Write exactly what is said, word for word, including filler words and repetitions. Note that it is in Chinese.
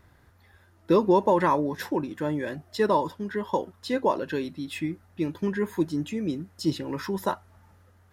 德国爆炸物处理专员接到通知后接管了这一地区，并通知附近居民进行了疏散。